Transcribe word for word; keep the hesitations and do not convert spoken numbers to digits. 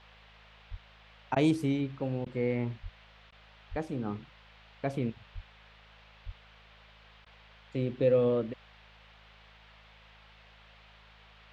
Ahí sí, como que casi no, casi no. Sí, pero